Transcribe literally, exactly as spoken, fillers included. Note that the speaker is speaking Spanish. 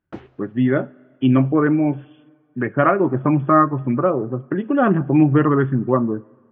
pues vida y no podemos dejar algo que estamos tan acostumbrados. Las películas las podemos ver de vez en cuando,